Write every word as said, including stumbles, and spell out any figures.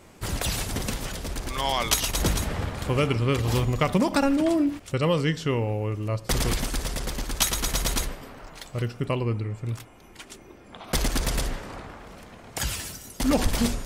No άλλος. Στο δέντρο, στο δέντρο, στο δέντρο. Καρτονόκαρα, λόλ. Θες να μας δείξει ο Λάστης αυτό. Θα ρίξω και το άλλο δέντρο, φίλε. Λοχ.